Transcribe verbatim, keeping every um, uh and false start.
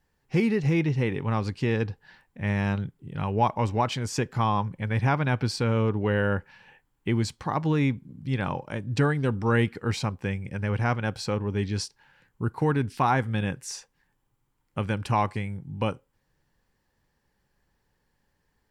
Hated, hated, hated when I was a kid. And, you know, I was watching a sitcom and they'd have an episode where it was probably, you know, during their break or something. And they would have an episode where they just recorded five minutes of them talking, but